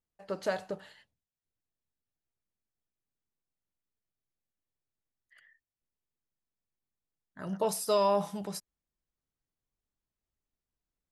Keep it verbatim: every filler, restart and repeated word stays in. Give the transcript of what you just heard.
Certo, certo. È un posto, un posto